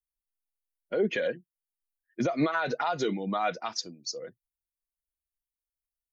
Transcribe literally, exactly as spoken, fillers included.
Okay. Is that Mad Adam or Mad Atom? Sorry.